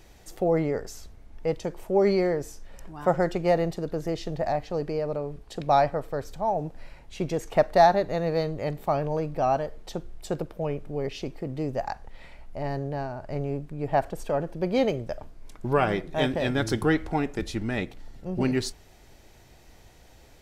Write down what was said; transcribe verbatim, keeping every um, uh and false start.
It's four years. It took four years wow. for her to get into the position to actually be able to, to buy her first home. She just kept at it and and, and finally got it to, to the point where she could do that. And uh, and you, you have to start at the beginning, though. Right, okay. and, and that's a great point that you make. Mm-hmm. When you're